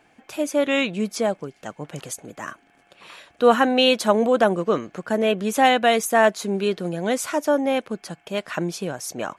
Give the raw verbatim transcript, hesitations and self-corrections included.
태세를 유지하고 있다고 밝혔습니다. 또 한미 정보당국은 북한의 미사일 발사 준비 동향을 사전에 포착해 감시해왔으며